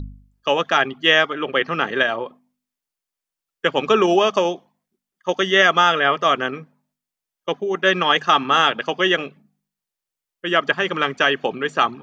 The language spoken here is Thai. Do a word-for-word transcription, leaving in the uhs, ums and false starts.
เขาอาการแย่ไปลงไปเท่าไหนแล้วแต่ผมก็รู้ว่าเขาเขาก็แย่มากแล้วตอนนั้นเขาพูดได้น้อยคำมากแต่เขาก็ยังพยายามจะให้กำลังใจผมด้วยซ้ำ